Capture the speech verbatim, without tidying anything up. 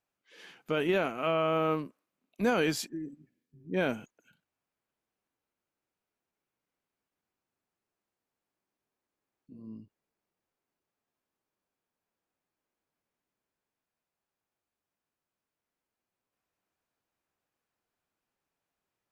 But yeah, um, no, it's yeah, mm,